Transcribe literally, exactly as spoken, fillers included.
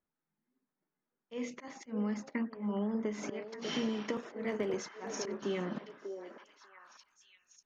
Estas se muestran como un desierto infinito fuera del espacio-tiempo.